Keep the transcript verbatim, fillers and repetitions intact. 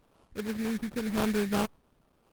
It just means you can handle that.